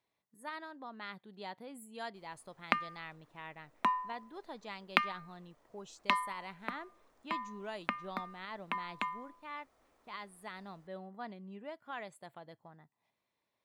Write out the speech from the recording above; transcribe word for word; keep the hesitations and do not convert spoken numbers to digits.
زنان با محدودیت‌های زیادی دست و پنجه نرم می‌کردن و دو تا جنگ جهانی پشت سر هم یه جورایی جامعه رو مجبور کرد که از زنان به عنوان نیروی کار استفاده کنن.